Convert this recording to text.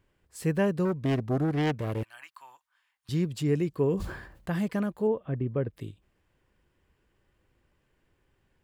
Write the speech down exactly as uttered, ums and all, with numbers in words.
ᱥᱮᱫᱟᱭ ᱫᱚ ᱵᱤᱨ ᱵᱩᱨᱩ ᱨᱮ ᱫᱟᱨᱮ ᱱᱟᱹᱲᱤ ᱠᱚ ᱡᱤᱵᱽ ᱡᱤᱭᱟᱹᱞᱤ ᱠᱚ ᱛᱟᱦᱮᱸ ᱠᱟᱱᱟ ᱠᱚ ᱟᱹᱰᱤ ᱵᱟᱹᱲᱛᱤ᱾